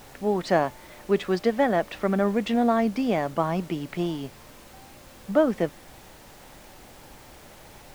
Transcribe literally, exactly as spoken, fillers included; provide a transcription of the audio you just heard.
water, which was developed from an original idea by B P. Both of